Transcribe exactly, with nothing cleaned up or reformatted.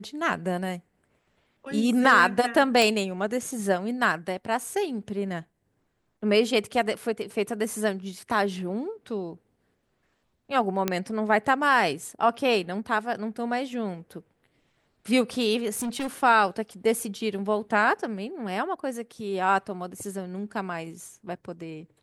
de nada, né? E Pois é, nada cara. também, nenhuma decisão e nada é pra sempre, né? Do mesmo jeito que a de- foi te- feita a decisão de estar junto, em algum momento não vai estar mais. Ok, não tava, não estão mais junto. Viu que sentiu falta, que decidiram voltar também, não é uma coisa que, ah, tomou decisão e nunca mais vai poder.